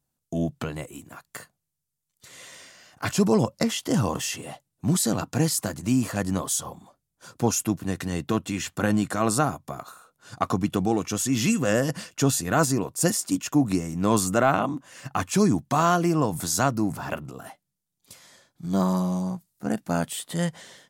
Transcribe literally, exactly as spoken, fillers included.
Úplne inak. A čo bolo ešte horšie, musela prestať dýchať nosom. Postupne k nej totiž prenikal zápach. Ako by to bolo čosi živé, čo si razilo cestičku k jej nozdrám a čo ju pálilo vzadu v hrdle. No, prepáčte,